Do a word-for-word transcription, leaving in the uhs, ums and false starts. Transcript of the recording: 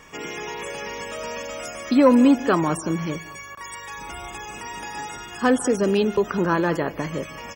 ये उम्मीद का मौसम है। हल से जमीन को खंगाला जाता है।